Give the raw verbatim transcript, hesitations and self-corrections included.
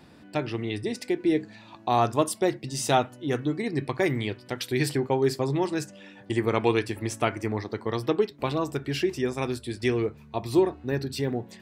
Также у меня есть десять копеек, а двадцать пять, пятьдесят и одной гривны пока нет. Так что если у кого есть возможность, или вы работаете в местах, где можно такое раздобыть, пожалуйста, пишите, я с радостью сделаю обзор на эту тему.